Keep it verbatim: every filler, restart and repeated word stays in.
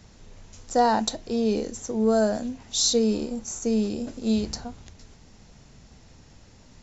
That is when she sees it.